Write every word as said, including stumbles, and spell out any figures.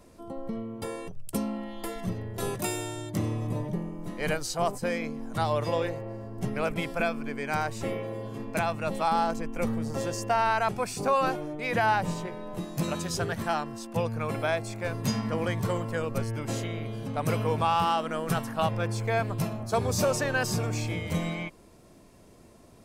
Jeden svatý na orlovi milevný pravdy vynáší, pravda tváři trochu ze stára poštole jí dáši. Radši se nechám spolknout béčkem, tou linkou těl bez duší, tam rukou mávnou nad chlapečkem, co mu slzy nesluší.